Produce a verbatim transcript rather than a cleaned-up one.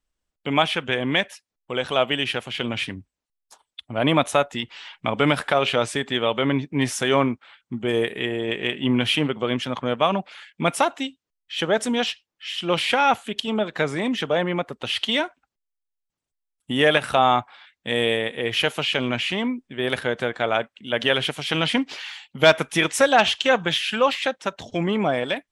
במה שבאמת הולך להביא לי שפע של נשים. ואני מצאתי, מהרבה מחקר שעשיתי והרבה ניסיון ב, עם נשים וגברים שאנחנו העברנו, מצאתי שבעצם יש שלושה אפיקים מרכזיים שבהם אם אתה תשקיע, יהיה לך שפע של נשים, ויהיה לך יותר קל להגיע לשפע של נשים, ואתה תרצה להשקיע בשלושת התחומים האלה,